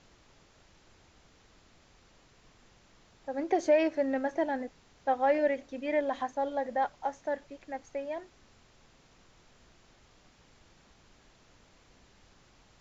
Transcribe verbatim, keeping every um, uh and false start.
طب انت شايف ان مثلا التغير الكبير اللي حصل لك ده أثر فيك نفسيا؟